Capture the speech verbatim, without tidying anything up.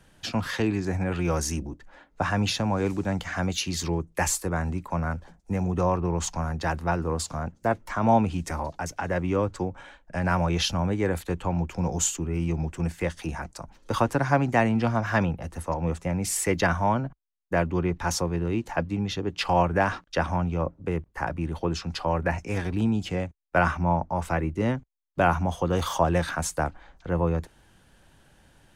چون خیلی ذهن ریاضی بود و همیشه مایل بودن که همه چیز رو دسته‌بندی کنن، نمودار درست کنن، جدول درست کنن در تمام حیطه‌ها، از ادبیات و نمایشنامه گرفته تا متون اسطوره‌ای و متون فقهی حتی. به خاطر همین در اینجا هم همین اتفاق میفته، یعنی سه جهان در دوره پساودایی تبدیل میشه به چهارده جهان یا به تعبیر خودشون چهارده اقلیمی که برهما آفریده. برهما خدای خالق هست در روایات.